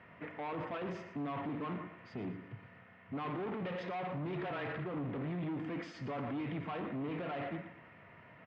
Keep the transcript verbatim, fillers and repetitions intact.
all files. Now click on save. Now go to desktop, make a right click on W U F X dot bat file, make a right click,